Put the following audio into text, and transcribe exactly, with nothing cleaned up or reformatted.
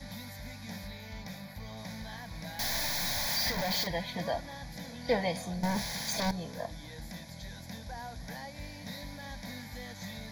是的，是的，是的，这有点新新颖的。